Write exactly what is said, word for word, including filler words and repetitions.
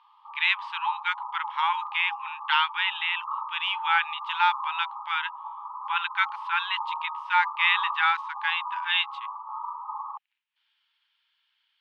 Graves रोगक प्रभाव के उनटाबै लेल ऊपरी वा निचला पलक पर पलकक शल्य चिकित्सा कएल जा सकैत अछि।